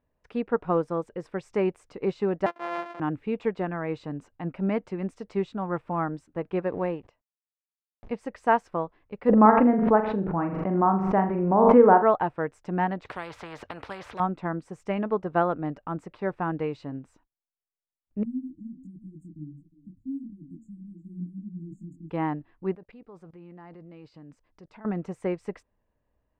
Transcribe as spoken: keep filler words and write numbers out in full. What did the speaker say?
Key proposals is for states to issue a declaration on future generations and commit to institutional reforms that give it weight. If successful, it could mark an inflection point in long-standing multilateral efforts to manage crises and place long-term sustainable development on secure foundations. Again, we the peoples of the United Nations, determined to save six